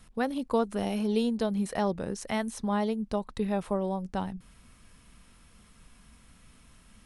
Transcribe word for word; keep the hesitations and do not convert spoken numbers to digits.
When he got there, he leaned on his elbows and, smiling, talked to her for a long time.